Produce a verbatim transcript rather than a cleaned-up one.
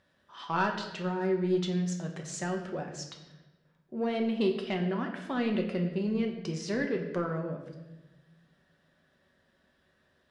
hot, dry regions of the Southwest, when he cannot find a convenient deserted burrow of